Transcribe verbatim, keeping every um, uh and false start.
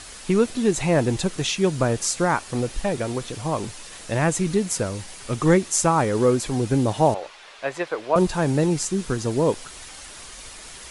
He lifted his hand and took the shield by its strap from the peg on which it hung, and as he did so, a great sigh arose from within the hall, as if at one time many sleepers awoke.